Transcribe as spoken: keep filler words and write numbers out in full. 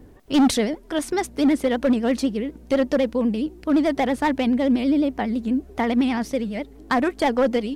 இன்று கிறிஸ்துமஸ் தின சிறப்பு நிகழ்ச்சியில் திருத்துறைப்பூண்டி புனித தெரசாள் பெண்கள் மேல்நிலைப் பள்ளியின் தலைமை ஆசிரியர் அருட் சகோதரி